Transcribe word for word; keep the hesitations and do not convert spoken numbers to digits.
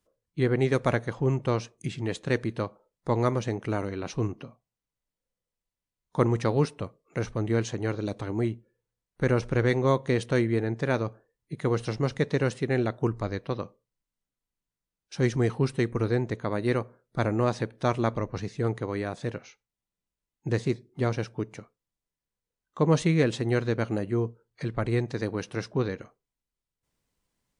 y he venido para que juntos y sin estrépito pongamos en claro el asunto con mucho gusto respondió el señor de la tremouille pero os prevengo que estoy bien enterado y que vuestros mosqueteros tienen la culpa de todo sois muy justo y prudente caballero para no aceptar la proposicion que voy á haceros decid ya os escucho cómo sigue el señor de bernajoux el pariente de vuestro escudero